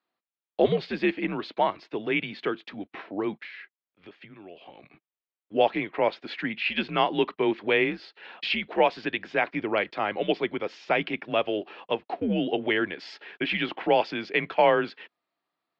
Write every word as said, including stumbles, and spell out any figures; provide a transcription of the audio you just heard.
Almost as if in response, the lady starts to approach the funeral home. Walking across the street, she does not look both ways. She crosses at exactly the right time, almost like with a psychic level of cool awareness that she just crosses, and cars